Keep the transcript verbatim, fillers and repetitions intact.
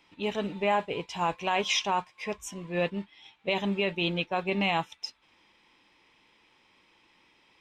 ihren Werbeetat gleich stark kürzen würden, wären wir weniger genervt.